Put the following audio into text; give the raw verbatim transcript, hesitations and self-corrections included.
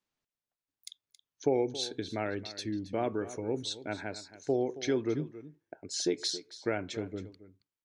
Forbes is married to Barbara Forbes and has four children and six grandchildren.